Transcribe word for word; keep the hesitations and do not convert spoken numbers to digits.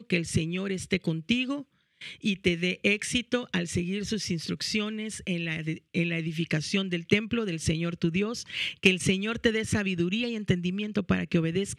que el Señor esté contigo y te dé éxito al seguir sus instrucciones en la, en la edificación del templo del Señor tu Dios. Que el Señor te dé sabiduría y entendimiento para que obedezcas